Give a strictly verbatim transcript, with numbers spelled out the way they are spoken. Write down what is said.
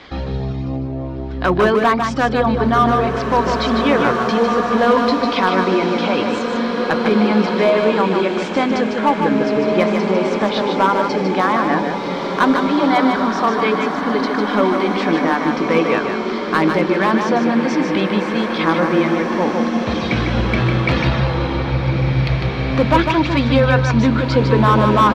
A well-backed study on banana exports to Europe deals a blow to the Caribbean case. Opinions vary on the extent of problems with yesterday's special ballot in Guyana, and the P N M consolidates its political hold in Trinidad and Tobago. I'm Debbie Ransom, and this is B B C Caribbean Report. The battle for Europe's lucrative banana market